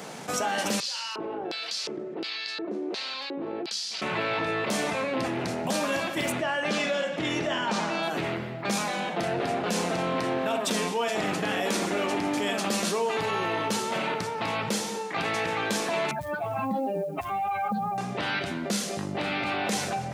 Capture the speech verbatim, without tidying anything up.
Una fiesta divertida, noche buena en rock and roll.